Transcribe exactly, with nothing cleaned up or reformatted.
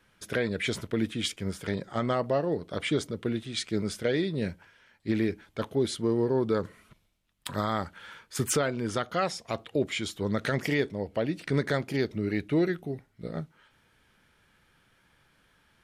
настроения, общественно-политические настроения, а наоборот, общественно-политические настроения или такой своего рода социальный заказ от общества на конкретного политика, на конкретную риторику, да,